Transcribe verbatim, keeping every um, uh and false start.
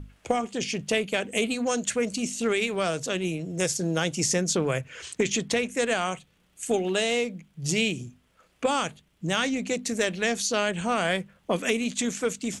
Procter should take out eighty-one twenty-three. Well, it's only less than ninety cents away. It should take that out for leg D. But now you get to that left side high of eighty-two fifty-five.